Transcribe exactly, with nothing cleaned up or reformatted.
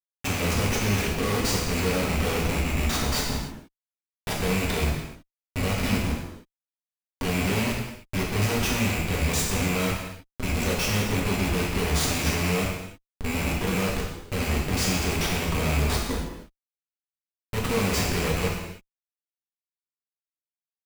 Naznačujem, že prorok sa pozerá na veľkú budúcnosť. Tento Matthew London je označený putom Hospodina, ktorý začne obdobie veľkého súženia, ktorý bude trvať až do tisícročného kráľovstva. Otvorme si teda